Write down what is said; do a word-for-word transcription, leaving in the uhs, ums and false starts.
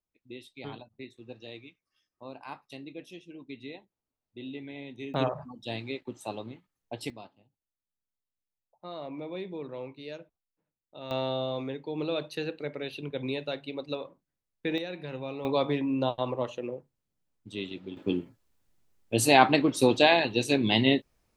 देश की हालत भी सुधर जाएगी। और आप चंडीगढ़ से शुरू कीजिए, दिल्ली में धीरे धीरे हाँ पहुंच जाएंगे कुछ सालों में, अच्छी बात है। हाँ, मैं वही बोल रहा हूँ कि यार आ, मेरे को मतलब अच्छे से प्रिपरेशन करनी है, ताकि मतलब फिर यार घर वालों का भी नाम रोशन हो। जी जी बिल्कुल। वैसे आपने कुछ सोचा है? जैसे मैंने